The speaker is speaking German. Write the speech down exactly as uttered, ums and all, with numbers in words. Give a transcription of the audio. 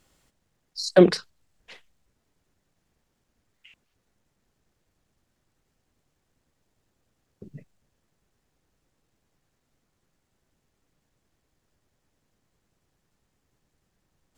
Stimmt.